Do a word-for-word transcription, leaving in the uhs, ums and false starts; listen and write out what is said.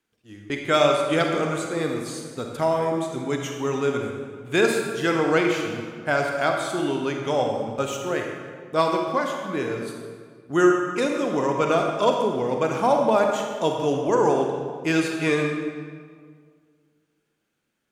Because you have to understand this, the times in which we're living in. This generation has absolutely gone astray. Now the question is, we're in the world, but not of the world, but how much of the world is in